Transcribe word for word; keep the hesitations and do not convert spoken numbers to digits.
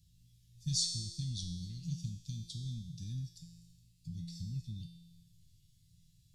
Tasekwa timezwura atenta nettwandalt deg tmurt n Leqbayel.